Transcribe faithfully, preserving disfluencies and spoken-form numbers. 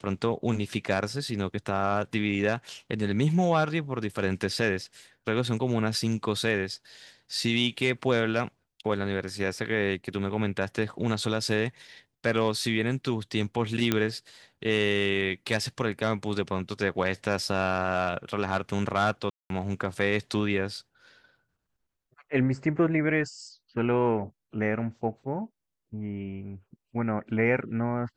pronto unificarse, sino que está dividida en el mismo barrio por diferentes sedes. Creo que son como unas cinco sedes. Sí vi que Puebla, o la universidad esa que, que tú me comentaste, es una sola sede, pero si bien en tus tiempos libres, eh, ¿qué haces por el campus? De pronto te acuestas a relajarte un rato, tomas un café, estudias. En mis tiempos libres suelo leer un poco y, bueno, leer no,